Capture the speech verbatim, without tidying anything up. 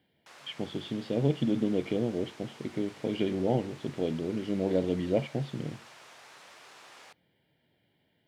Je pense aussi, mais c'est vrai qu'il doit être dans ma cave, en vrai, je pense. Et que je crois que j'aille le voir un jour, ça pourrait être drôle. Les gens me regarderaient bizarre, je pense, mais.